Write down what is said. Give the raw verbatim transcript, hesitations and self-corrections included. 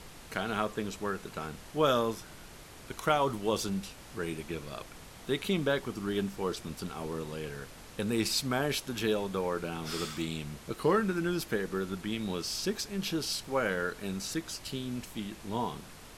kind of how things were at the time. Well, the crowd wasn't ready to give up. They came back with reinforcements an hour later, and they smashed the jail door down with a beam. According to the newspaper, the beam was six inches square and sixteen feet long.